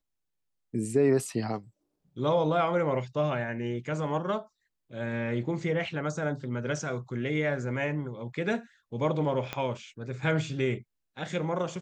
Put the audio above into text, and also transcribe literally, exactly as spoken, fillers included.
ازاي بس يا عم؟ لا والله عمري ما رحتها يعني كذا مرة. آه، يكون في رحلة مثلا في المدرسة أو الكلية زمان أو كده، وبرضه ما روحهاش، ما تفهمش ليه. آخر مرة